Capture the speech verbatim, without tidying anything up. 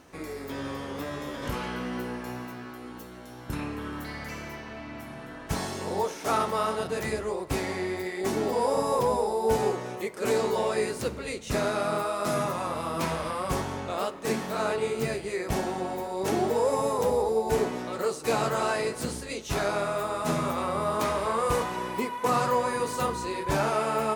У шамана три руки, и крыло из-за плеча, от дыхания его разгорается свеча, и порою сам себя